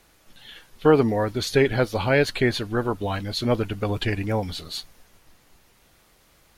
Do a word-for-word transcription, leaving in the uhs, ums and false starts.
Furthermore, the state has the highest case of river blindness and other debilitating illnesses.